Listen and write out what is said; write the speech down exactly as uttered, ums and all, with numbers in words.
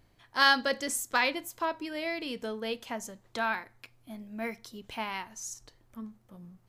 Um, but despite its popularity, the lake has a dark and murky past. Bum, bum.